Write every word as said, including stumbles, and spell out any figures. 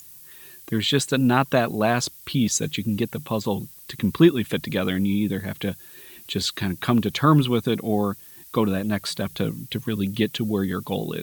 There's just a, not that last piece that you can get the puzzle to completely fit together, and you either have to just kind of come to terms with it or go to that next step to, to really get to where your goal is.